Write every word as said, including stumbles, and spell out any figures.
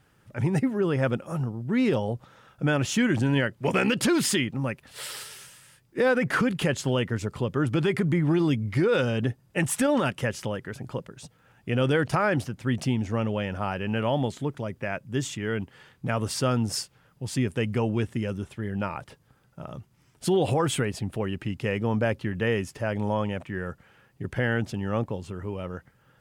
I mean, they really have an unreal amount of shooters. And they're like, well, then the two seed. And I'm like, yeah, they could catch the Lakers or Clippers, but they could be really good and still not catch the Lakers and Clippers. You know, there are times that three teams run away and hide, and it almost looked like that this year. And now the Suns, we'll see if they go with the other three or not. Uh, it's a little horse racing for you, P K, going back to your days, tagging along after your, your parents and your uncles or whoever.